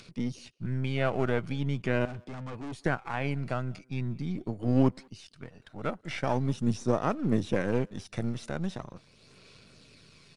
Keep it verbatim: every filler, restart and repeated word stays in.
dich mehr oder weniger glamourös der Eingang in die Rotlichtwelt, oder? Schau mich nicht so an, Michael. Ich kenne mich da nicht aus.